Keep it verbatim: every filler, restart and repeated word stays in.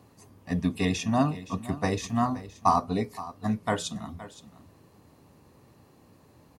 educational, occupational, public, and personal.